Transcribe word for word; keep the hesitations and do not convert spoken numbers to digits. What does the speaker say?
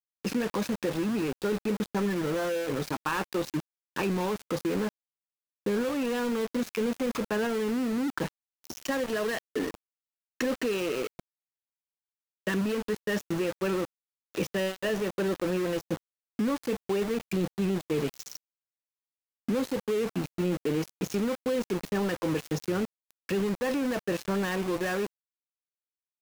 es una cosa terrible. Todo el tiempo estaban enlodados los zapatos y hay moscos y demás. Pero luego llegaron otros que no se han separado de mí nunca. ¿Sabes, Laura? Creo que también tú estás de acuerdo, estarás de acuerdo conmigo en esto. No se puede fingir interés. No se puede fingir interés. Y si no puedes empezar una conversación, preguntarle a una persona algo grave,